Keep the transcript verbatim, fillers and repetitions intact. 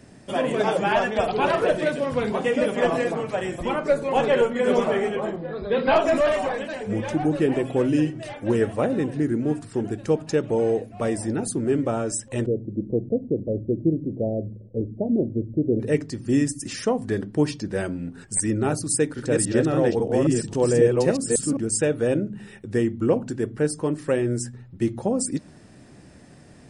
Mutubuki and a colleague were violently removed from the top table by Zinasu members and had to be protected by security guards as some of the student activists shoved and pushed them. Zinasu Secretary General Obei Tole tells Studio seven they blocked the press conference because it